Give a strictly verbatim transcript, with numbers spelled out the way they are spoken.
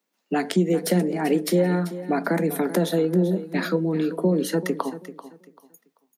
Lankidetzan aritzea bakarrik falta zaigu hegemoniko izateko.